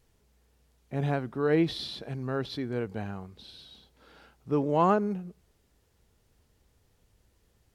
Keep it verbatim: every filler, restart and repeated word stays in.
and have grace and mercy that abounds. The one